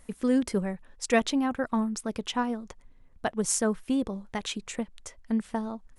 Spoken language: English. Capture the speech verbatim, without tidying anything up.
He flew to her, stretching out her arms like a child, but was so feeble that she tripped and fell.